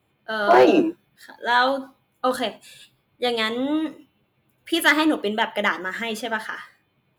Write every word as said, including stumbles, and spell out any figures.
เออแล้วโอเคอย่างนั้นพี่จะให้หนูเป็นแบบกระดาษมาให้ใช่ป่ะคะ